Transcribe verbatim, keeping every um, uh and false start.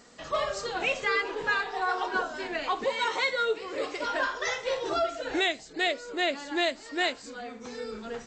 Closer! Stand back or I will not do it. I'll put my head over it. Miss, miss, miss, miss, miss.